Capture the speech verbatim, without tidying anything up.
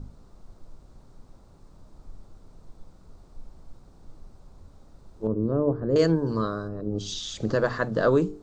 والله وحاليا ما يعني مش متابع حد قوي.